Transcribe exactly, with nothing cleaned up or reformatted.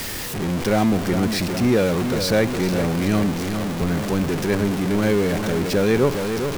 un tramo que no existía de Ruta seis, que es la unión con el puente trescientos veintinueve hasta Vichadero,